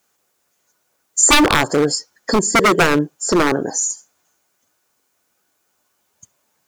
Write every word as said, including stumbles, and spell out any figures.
Some authors consider them synonymous.